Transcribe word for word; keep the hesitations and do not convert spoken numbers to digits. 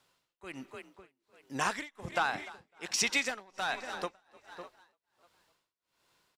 कोई नागरिक होता है, एक सिटीजन होता है, तो